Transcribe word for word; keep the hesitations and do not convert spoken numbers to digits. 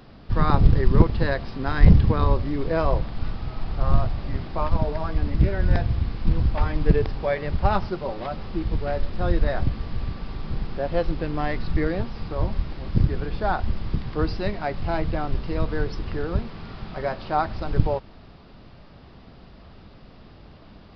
prop, a Rotex nine twelve U L. Uh, if you follow along on the internet, you'll find that it's quite impossible. Lots of people glad to tell you that. That hasn't been my experience, so let's give it a shot. First thing, I tied down the tail very securely. I got chocks under both